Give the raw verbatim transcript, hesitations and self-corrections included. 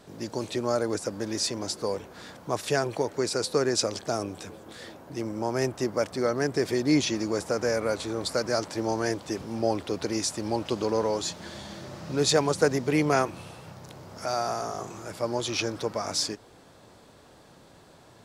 Di continuare questa bellissima storia, ma a fianco a questa storia esaltante, di momenti particolarmente felici di questa terra, ci sono stati altri momenti molto tristi, molto dolorosi. Noi siamo stati prima ai famosi cento passi.